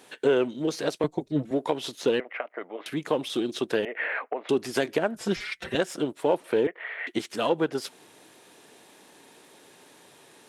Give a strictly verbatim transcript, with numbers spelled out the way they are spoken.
äh, musst erst mal gucken, wo kommst du zu dem Shuttlebus, wie kommst du ins Hotel und so dieser ganze Stress im Vorfeld, ich glaube, das